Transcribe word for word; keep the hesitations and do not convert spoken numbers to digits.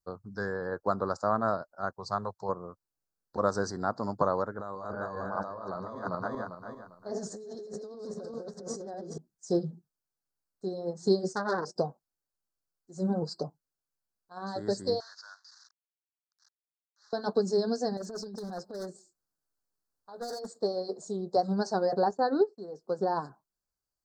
de cuando la estaban a- acusando por, por asesinato, ¿no? Por haber graduado a la niña, a la niña, a la niña. Eso sí, estuvo estuvo especial. Sí, sí, sí, sí me gustó. Sí, sí me gustó. Ay, Sí, pues sí. que, bueno, coincidimos en esas últimas, pues, a ver, este, si te animas a verla, Saru, y después la,